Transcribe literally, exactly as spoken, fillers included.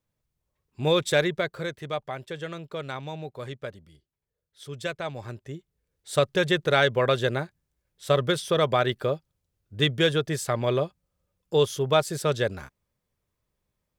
ମୋ ଚାରିପାଖରେ ଥିବା ପାଞ୍ଚ ଜଣଙ୍କ ନାମ ମୁଁ କହିପାରିବି ସୁଜାତା ମହାନ୍ତି, ସତ୍ୟଜିତ ରାୟ ବଡ଼ଜେନା, ସର୍ବେଶ୍ୱର ବାରିକ, ଦିବ୍ୟଜ୍ୟୋତି ସାମଲ ଓ ସୁବାଶିଷ ଜେନା ।